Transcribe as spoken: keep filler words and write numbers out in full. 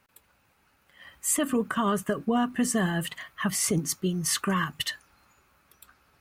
Several cars that were preserved have since been scrapped.